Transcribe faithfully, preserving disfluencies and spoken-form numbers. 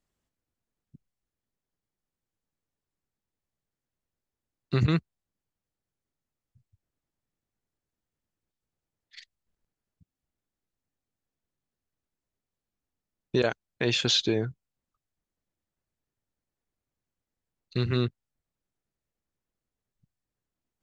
Mhm. Ja, ich verstehe. Mhm.